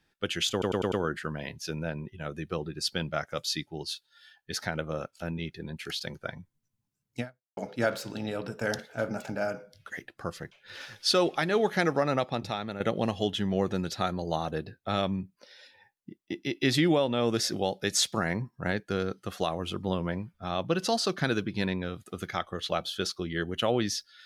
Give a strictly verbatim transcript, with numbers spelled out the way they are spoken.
but your storage remains. And then, you know, the ability to spin back up S Q L is, is kind of a, a neat and interesting thing. Yeah. You absolutely nailed it there. I have nothing to add. Great. Perfect. So I know we're kind of running up on time, and I don't want to hold you more than the time allotted. Um, as you well know, this, well, it's spring, right? The the flowers are blooming, uh, but it's also kind of the beginning of, of the Cockroach Labs fiscal year, which always